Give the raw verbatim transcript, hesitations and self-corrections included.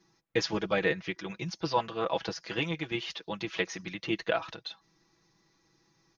Es wurde bei der Entwicklung insbesondere auf das geringe Gewicht und die Flexibilität geachtet.